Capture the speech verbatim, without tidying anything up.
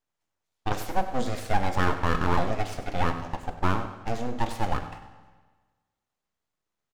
La seva posició més alta a la Lliga Xipriota de futbol és un tercer lloc.